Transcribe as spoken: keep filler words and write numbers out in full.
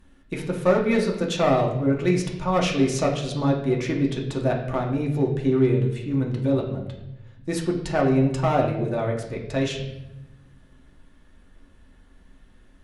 If the phobias of the child were at least partially such as might be attributed to that primeval period of human development, this would tally entirely with our expectation.